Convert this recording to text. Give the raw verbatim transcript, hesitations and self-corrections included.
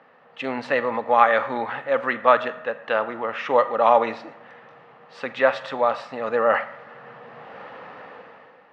June Sabo-Maguire, who every budget that uh, we were short would always suggest to us, you know, there are